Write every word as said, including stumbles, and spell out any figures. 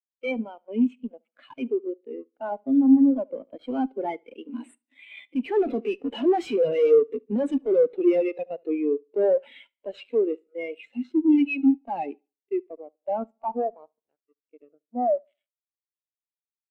で、まあ、無意識の深い部分というか、そんなものだと私は捉えています。で、今日のトピック、魂の栄養って、なぜこれを取り上げたかというと、私今日ですね、久しぶりに舞台というか、ダンスパフォーマンスなんですけれども、